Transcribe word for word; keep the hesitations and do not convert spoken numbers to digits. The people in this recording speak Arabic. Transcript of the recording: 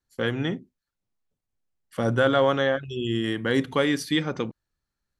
فاهمني؟ فده لو انا يعني بقيت كويس فيه هتبقى